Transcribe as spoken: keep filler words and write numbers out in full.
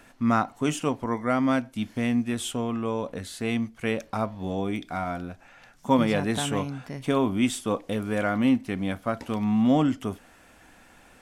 ma questo programma dipende solo e sempre a voi, al come adesso che ho visto, è veramente mi ha fatto molto